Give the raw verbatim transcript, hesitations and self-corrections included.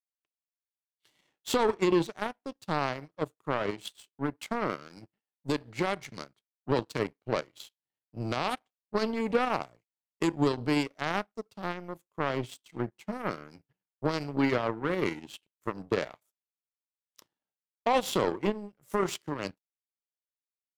So it is at the time of Christ's return that judgment will take place. Not when you die. It will be at the time of Christ's return when we are raised from death. Also, in First Corinthians,